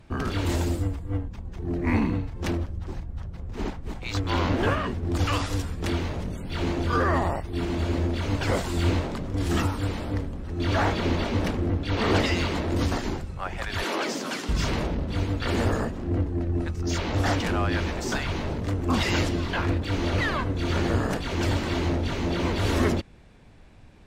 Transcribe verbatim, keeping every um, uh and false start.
He's moved. I headed in my sights. It's the smallest Jedi I've ever seen.